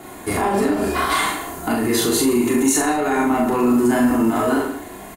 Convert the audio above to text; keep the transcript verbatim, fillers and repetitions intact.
हजुर अनि त्यसपछि त्यति साह्रो आमा बोल्नु त जान्नुहुन्न होला